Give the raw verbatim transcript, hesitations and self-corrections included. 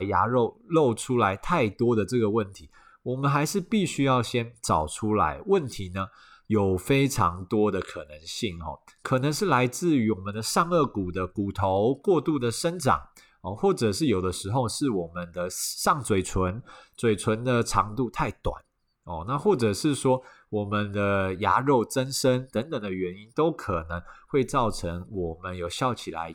牙肉露出来太多的这个问题，我们还是必须要先找出来问题呢有非常多的可能性、哦、可能是来自于我们的上顎骨的骨头过度的生长、哦、或者是有的时候是我们的上嘴唇嘴唇的长度太短、哦、那或者是说我们的牙肉增生等等的原因都可能会造成我们有笑起来